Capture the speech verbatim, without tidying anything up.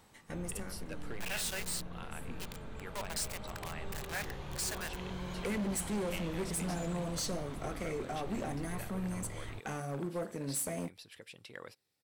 How many times? The previous uh, your voice games online. Ebony Steele from the Richest Man in the Morning Show. Okay, uh, we are not friends. Uh, we worked in the same subscription tier with